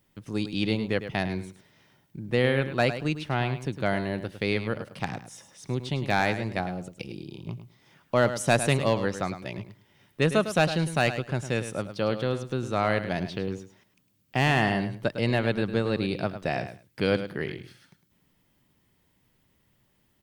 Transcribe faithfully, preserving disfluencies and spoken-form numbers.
eating their pens, they're likely trying to garner the favor of cats, smooching guys and gals, ayy, or obsessing over something. This obsession cycle consists of JoJo's bizarre adventures and the inevitability of death. Good grief.